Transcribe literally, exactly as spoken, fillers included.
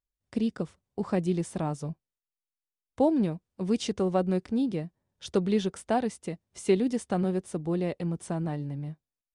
криков уходили сразу. Помню, вычитал в одной книге, что ближе к старости все люди становятся более эмоциональными.